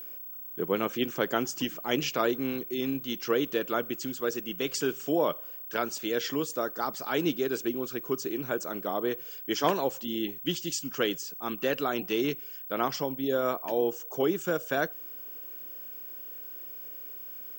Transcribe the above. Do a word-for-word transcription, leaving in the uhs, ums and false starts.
Wir wollen auf jeden Fall ganz tief einsteigen in die Trade-Deadline bzw. die Wechsel vor Transferschluss. Da gab es einige, deswegen unsere kurze Inhaltsangabe. Wir schauen auf die wichtigsten Trades am Deadline Day. Danach schauen wir auf Käufer, Verkäufer.